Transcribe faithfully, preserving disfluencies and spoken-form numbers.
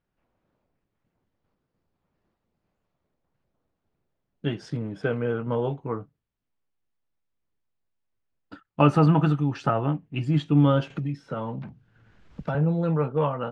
E sim, isso é mesmo uma loucura. Olha, sabes uma coisa que eu gostava? Existe uma expedição, pá, eu não me lembro agora,